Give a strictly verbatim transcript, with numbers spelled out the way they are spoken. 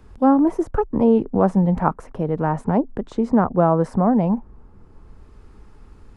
Well, Missus Putney wasn't intoxicated last night, but she's not well this morning.